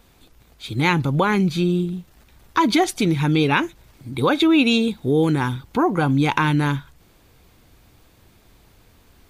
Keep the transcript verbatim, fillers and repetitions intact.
chinayamba bwanji. A Justin Hamera ndi wachiwiri woona program ya ana.